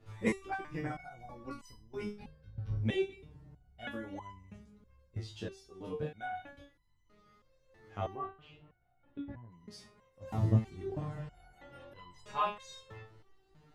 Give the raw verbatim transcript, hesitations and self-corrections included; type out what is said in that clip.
It's like, you know, once a week. Maybe everyone is just a little bit mad. How much depends on how lucky you are. Those tops